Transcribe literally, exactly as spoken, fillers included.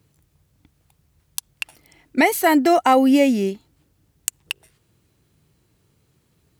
Mensah do awu yeye.